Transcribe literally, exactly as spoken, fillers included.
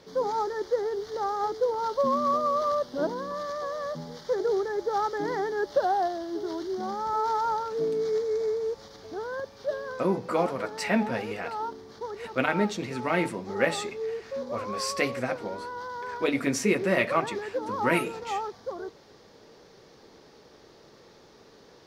Sono della tua voce, ed unicamente sognai. Oh God, what a temper he had. When I mentioned his rival, Mureshi, what a mistake that was. Well, you can see it there, can't you? The rage.